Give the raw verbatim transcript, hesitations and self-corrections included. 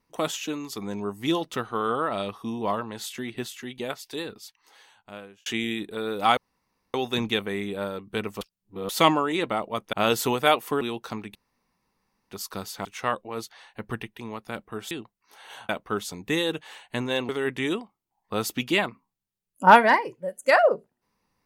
questions and then reveal to her uh, who our mystery history guest is. Uh, she, uh, I will then give a, a bit of a, a summary about what that. Uh, so without further, we'll come to discuss how the chart was at predicting what that person that person did, and then without further ado, let's begin. All right, let's go.